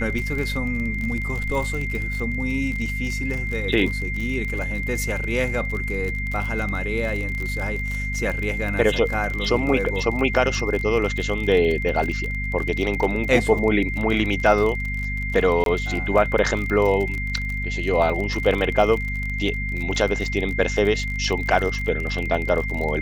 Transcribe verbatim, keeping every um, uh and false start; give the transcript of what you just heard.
he visto que son muy costosos y que son muy difíciles de sí. conseguir, que la gente se arriesga porque baja la marea y entonces ay, se arriesgan Pero a sacarlos. Son, muy, luego... son muy caros, sobre todo los que son de, de Galicia, porque tienen como un cupo muy, muy limitado, pero si ah. tú vas, por ejemplo, qué sé yo, a algún supermercado, muchas veces tienen percebes, son caros, pero no son tan caros como el